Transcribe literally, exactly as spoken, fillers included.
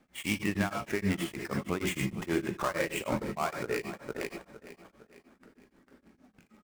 She did not finish the completion due to the crash on the bike.